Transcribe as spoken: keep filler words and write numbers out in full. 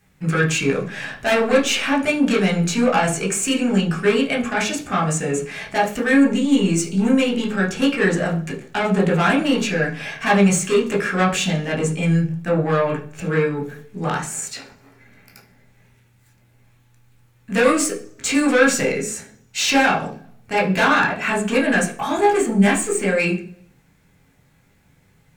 virtue, by which have been given to us exceedingly great and precious promises, that through these you may be partakers of the, of the divine nature, having escaped the corruption that is in the world through lust. Those two verses show that God has given us all that is necessary